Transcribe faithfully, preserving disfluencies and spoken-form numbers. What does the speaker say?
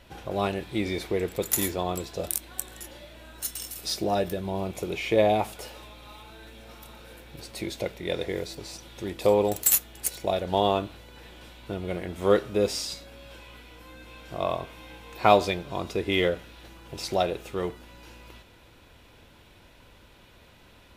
The line, the easiest way to put these on is to slide them onto the shaft. There's two stuck together here, so it's three total. Slide them on. Then I'm going to invert this uh, housing onto here and slide it through.